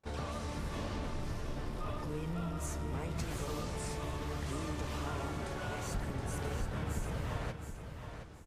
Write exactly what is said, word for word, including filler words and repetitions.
Gwyn's mighty boats ruled upon western space.